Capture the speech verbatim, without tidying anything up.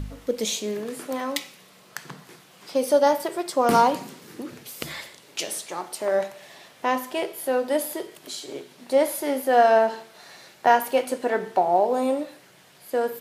with the shoes now. Okay, so that's it for Toralei. Oops, just dropped her basket. So this this is a basket to put her ball in. So it's